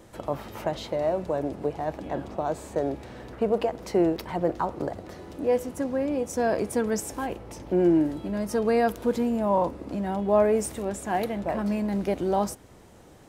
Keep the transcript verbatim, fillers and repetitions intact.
of fresh air when we have yeah. M plus, and people get to have an outlet. Yes, it's a way. It's a it's a respite. Mm. You know, it's a way of putting your you know worries to a side and right. come in and get lost.